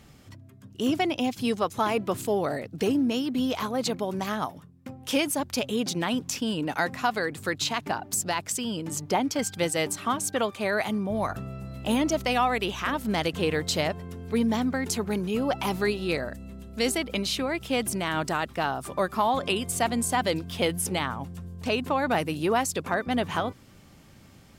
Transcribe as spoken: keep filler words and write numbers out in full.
Even if you've applied before, they may be eligible now. Kids up to age nineteen are covered for checkups, vaccines, dentist visits, hospital care, and more. And if they already have Medicaid or CHIP, remember to renew every year. Visit insure kids now dot gov or call eight seven seven, KIDS NOW. Paid for by the U S Department of Health.